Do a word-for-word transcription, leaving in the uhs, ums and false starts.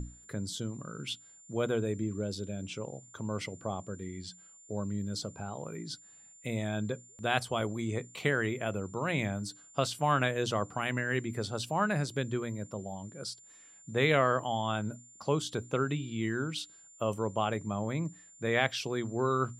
consumers, whether they be residential, commercial properties, or municipalities. And that's why we carry other brands. Husqvarna is our primary because Husqvarna has been doing it the longest. They are on close to thirty years of robotic mowing. They actually were